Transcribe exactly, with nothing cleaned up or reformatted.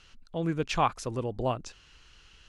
only the chalk's a little blunt.